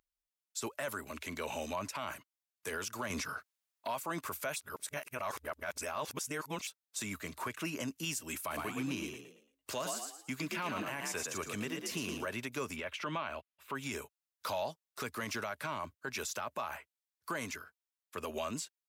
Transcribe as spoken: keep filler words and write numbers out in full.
so everyone can go home on time. There's Grainger, offering professionals so you can quickly and easily find what you need. Plus, you can count on access to a committed team ready to go the extra mile for you. Call, click Grainger dot com, or just stop by. Grainger, for the ones